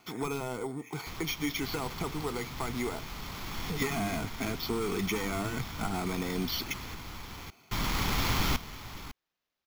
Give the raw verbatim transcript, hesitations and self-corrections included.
want to introduce yourself, tell people where they can find you at. Yeah, absolutely, J R. Uh, my name's